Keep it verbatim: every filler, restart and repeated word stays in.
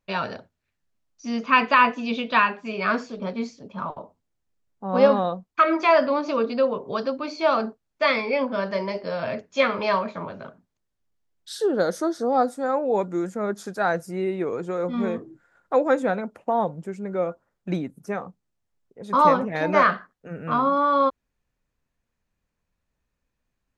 不要的，就是它炸鸡就是炸鸡，然后薯条就是薯条。我又哦，他们家的东西，我觉得我我都不需要蘸任何的那个酱料什么的。是的，说实话，虽然我比如说吃炸鸡，有的时候也会，嗯，啊，我很喜欢那个 plum，就是那个李子酱，也是甜哦，甜的。真的啊嗯嗯。哦。